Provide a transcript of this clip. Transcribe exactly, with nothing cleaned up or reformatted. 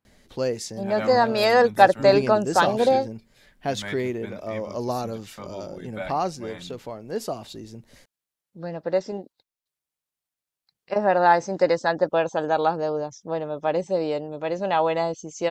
place. And, ¿Y no te da miedo el cartel con sangre? Has created a, a lot of uh, you know positives so far in this offseason. Bueno, pero es, in- es verdad, es interesante poder saldar las deudas. Bueno, me parece bien, me parece una buena decisión.